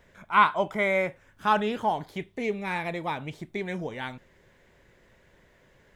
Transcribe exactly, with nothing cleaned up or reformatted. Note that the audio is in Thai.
อ่ะโอเคคราวนี้ขอคิดธีมงานกันดีกว่ามีคิดธีมในหัวยัง